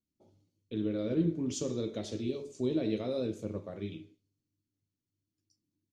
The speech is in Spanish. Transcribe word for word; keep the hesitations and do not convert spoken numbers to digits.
El verdadero impulsor del caserío fue la llegada del ferrocarril.